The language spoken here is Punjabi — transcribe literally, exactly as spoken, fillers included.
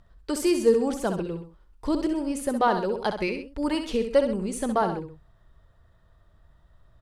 ਤੁਸੀਂ ਜ਼ਰੂਰ ਸੰਭਲੋ, ਖੁਦ ਨੂੰ ਵੀ ਸੰਭਾਲੋ ਅਤੇ ਪੂਰੇ ਖੇਤਰ ਨੂੰ ਵੀ ਸੰਭਾਲੋ।